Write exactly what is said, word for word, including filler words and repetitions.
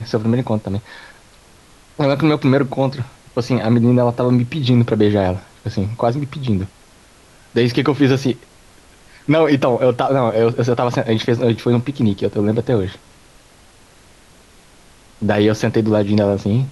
Esse é o primeiro encontro também. Eu lembro que no meu primeiro encontro, tipo assim, a menina ela tava me pedindo pra beijar ela. Tipo assim, quase me pedindo. Daí o que que eu fiz assim... Não, então, eu tava... Não, eu, eu tava... A gente, fez, a gente foi num piquenique, eu, eu lembro até hoje. Daí eu sentei do ladinho dela assim,